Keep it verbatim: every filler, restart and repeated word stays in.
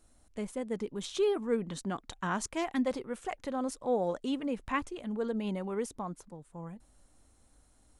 They said that it was sheer rudeness not to ask her, and that it reflected on us all, even if Patty and Wilhelmina were responsible for it.